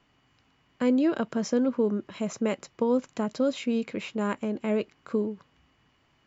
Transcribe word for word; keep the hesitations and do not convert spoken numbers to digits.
I knew A Person Who has Met Both Dato Sri Krishna and Eric Khoo